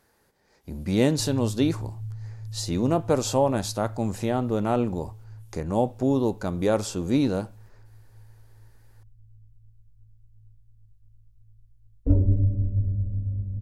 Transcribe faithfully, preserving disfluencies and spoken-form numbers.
Y bien se nos dijo, si una persona está confiando en algo que no pudo cambiar su vida,